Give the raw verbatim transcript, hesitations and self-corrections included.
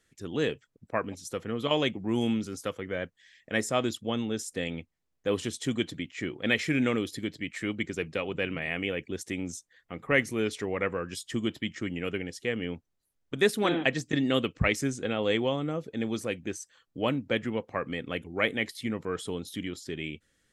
to live, apartments and stuff. And it was all like rooms and stuff like that. And I saw this one listing that was just too good to be true. And I should have known it was too good to be true because I've dealt with that in Miami, like listings on Craigslist or whatever are just too good to be true. And you know, they're going to scam you. But this one, mm. I just didn't know the prices in L A well enough. And it was like this one bedroom apartment, like right next to Universal in Studio City.